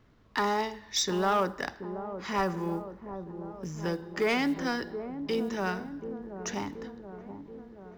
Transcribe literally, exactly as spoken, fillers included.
I should have the great interest